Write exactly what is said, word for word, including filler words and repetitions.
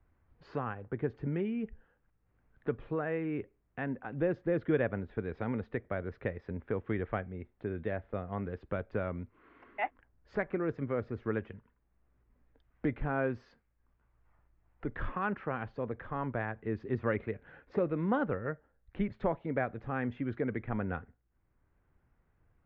side, because to me, the play, and there's there's good evidence for this. I'm going to stick by this case, and feel free to fight me to the death uh, on this, but um, okay. Secularism versus religion, because the contrast or the combat is, is very clear. So the mother keeps talking about the time she was going to become a nun.